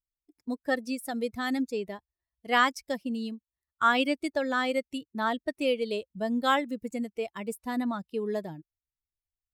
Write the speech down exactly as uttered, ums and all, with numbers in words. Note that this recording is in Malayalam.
മുഖർജി സംവിധാനം ചെയ്ത രാജ്‌കഹിനിയും ആയിരത്തിതൊള്ളായിരത്തിനാൽപ്പത്തിയേഴിലെ ബംഗാൾ വിഭജനത്തെ അടിസ്ഥാനമാക്കിയുള്ളതാണ്.